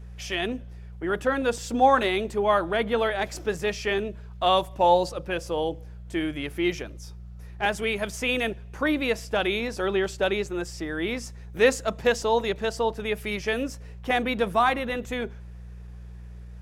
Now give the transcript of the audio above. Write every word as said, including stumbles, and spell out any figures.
We return this morning to our regular exposition of Paul's epistle to the Ephesians. As we have seen in previous studies, earlier studies in this series, this epistle, the epistle to the Ephesians, can be divided into